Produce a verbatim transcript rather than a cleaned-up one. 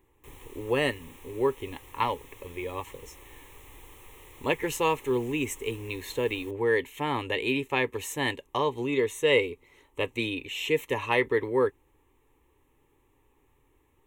when working out of the office. Microsoft released a new study where it found that eighty-five percent of leaders say that the shift to hybrid work